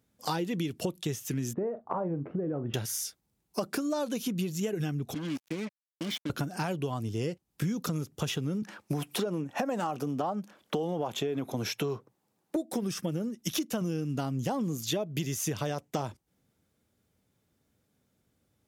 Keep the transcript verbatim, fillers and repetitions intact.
ayrı bir podcast'imizde ayrıntılı ele alacağız. Akıllardaki bir diğer önemli konu ise Başbakan Erdoğan ile Büyükanıt Paşa'nın muhtıranın hemen ardından Dolmabahçe'lerini konuştuğu. Bu konuşmanın iki tanığından yalnızca birisi hayatta.